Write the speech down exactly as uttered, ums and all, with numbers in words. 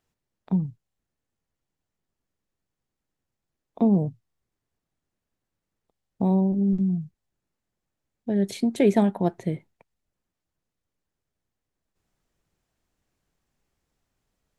응, 어, 어, 맞아. 진짜 이상할 것 같아.